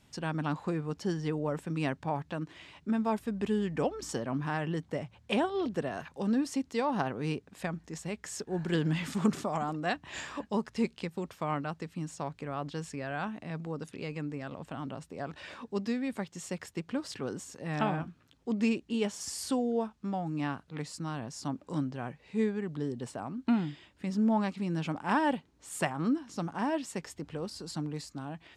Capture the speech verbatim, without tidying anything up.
så där mellan sju och tio år för merparten. Men varför bryr de sig, de här lite äldre? Och nu sitter jag här och är femtiosex och bryr mig fortfarande. Och tycker fortfarande att det finns saker att adressera. Eh, både för egen del och för andras del. Och du är faktiskt sextio plus, Louise. Eh, ja. Och det är så många lyssnare som undrar, hur blir det sen? Mm. Det finns många kvinnor som är sen, som är sextio plus, som lyssnar.